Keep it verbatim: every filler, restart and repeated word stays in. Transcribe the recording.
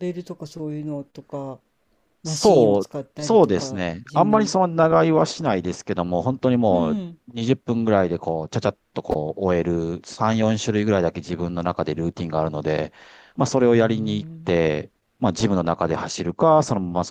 ベルとかそういうのとか、マシンをそう、使ったりそうとか、ですね。あんまりジム。その長居はしないですけども、本当にもううん。にじゅっぷんぐらいでこう、ちゃちゃっとこう終えるさん、よん種類ぐらいだけ自分の中でルーティンがあるので、まあそれをうやりに行っん。て、まあジムの中で走るか、そのまま